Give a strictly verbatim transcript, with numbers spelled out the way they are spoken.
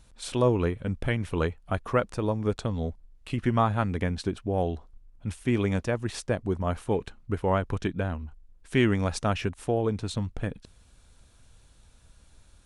Slowly and painfully I crept along the tunnel, keeping my hand against its wall, and feeling at every step with my foot before I put it down, fearing lest I should fall into some pit.